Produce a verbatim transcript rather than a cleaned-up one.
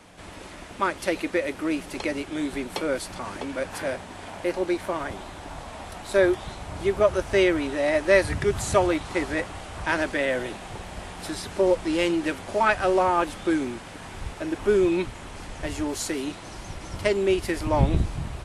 Might take a bit of grief to get it moving first time, but uh, it'll be fine. So you've got the theory there. There's a good solid pivot and a bearing to support the end of quite a large boom, and the boom, as you'll see, ten meters long